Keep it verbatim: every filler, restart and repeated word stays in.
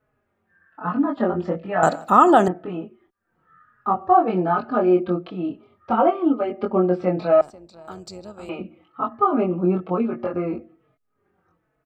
அருணாச்சலம் செட்டியார் ஆள் அனுப்பி அப்பாவின் நாற்காலியை தூக்கி தலையில் வைத்து கொண்டு சென்ற அன்றிரவே அப்பாவின் உயிர் போய்விட்டது.